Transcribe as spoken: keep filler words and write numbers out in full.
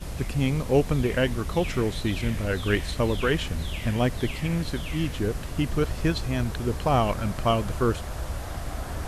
The king opened the agricultural season by a great celebration, and like the kings of Egypt, he put his hand to the plow and plowed the first